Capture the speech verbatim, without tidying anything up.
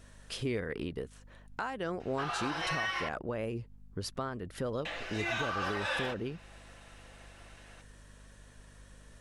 "Here, Edith, I don't want you to talk that way," responded Philip with brotherly authority.